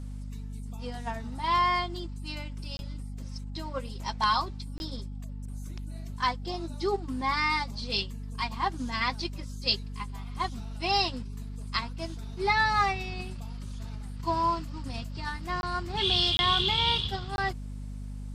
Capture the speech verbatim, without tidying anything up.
There are many fairy tale stories about me. I can do magic. I have magic stick and I have wings. I can fly. कौन हूँ मैं, क्या नाम है मेरा, मैं कहाँ